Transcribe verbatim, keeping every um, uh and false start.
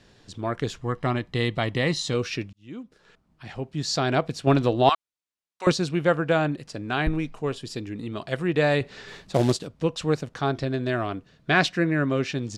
As Marcus worked on it day by day, so should you. I hope you sign up. It's one of the longest courses we've ever done. It's a nine-week course. We send you an email every day. It's almost a book's worth of content in there on mastering your emotions,